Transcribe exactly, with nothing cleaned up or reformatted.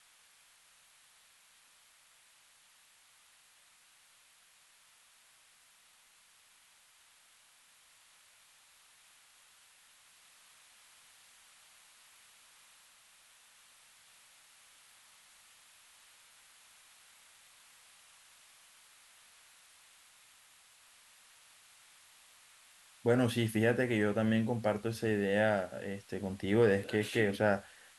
Bueno, sí, fíjate que yo también comparto esa idea este, contigo, de es que, que, o sea,